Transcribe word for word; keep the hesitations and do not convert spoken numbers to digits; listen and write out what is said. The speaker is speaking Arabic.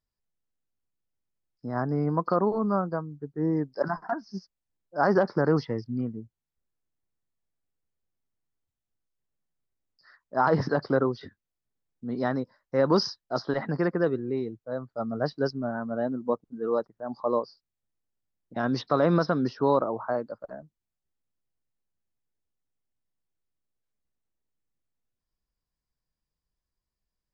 يعني مكرونة جنب بيض، أنا حاسس عايز أكلة روشة يا زميلي. عايز أكلة روشة يعني. هي بص، أصل إحنا كده كده بالليل فاهم، فملهاش لازمة مليان البطن دلوقتي فاهم، خلاص. يعني مش طالعين مثلا مشوار أو حاجة فاهم.